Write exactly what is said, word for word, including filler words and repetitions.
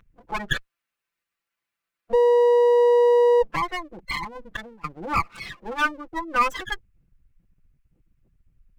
빨간 색 다양한 색깔이 나고요. 원하는 곳은 너 삼각